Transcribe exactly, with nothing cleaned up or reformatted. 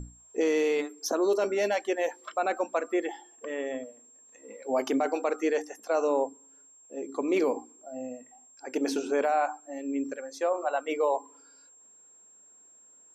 Eh, saludo también a quienes van a compartir, eh, eh, o a quien va a compartir este estrado eh, conmigo, eh, a quien me sucederá en mi intervención, al amigo